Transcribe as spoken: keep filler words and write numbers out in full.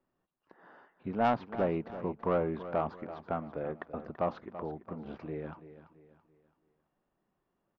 He last played for Bros Baskets Bamberg of the Basketball Bundesliga.